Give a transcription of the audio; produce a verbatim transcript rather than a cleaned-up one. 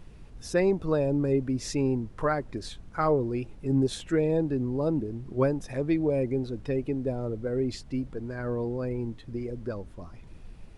The same plan may be seen practiced hourly in the Strand in London, whence heavy wagons are taken down a very steep and narrow lane to the Adelphi.